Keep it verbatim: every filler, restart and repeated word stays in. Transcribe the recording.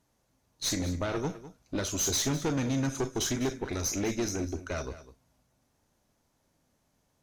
Sin embargo, la sucesión femenina fue posible por las leyes del ducado.